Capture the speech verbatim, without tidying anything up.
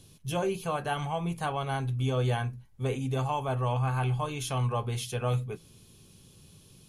جایی که آدم‌ها می‌توانند بیایند و ایده‌ها و راه حل‌هایشان را به اشتراک بگذارند.